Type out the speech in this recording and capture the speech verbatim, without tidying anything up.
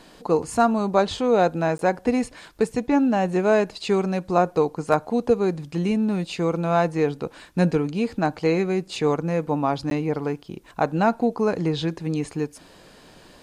Самую большую одна из актрис постепенно одевает в черный платок, закутывает в длинную черную одежду, на других наклеивает черные бумажные ярлыки. Одна кукла лежит вниз лицом.